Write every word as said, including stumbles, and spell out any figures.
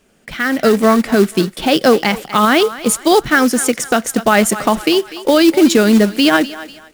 Can over on Ko-fi, K O F I. It's four pounds or six bucks to buy us a coffee, or you can join the V I P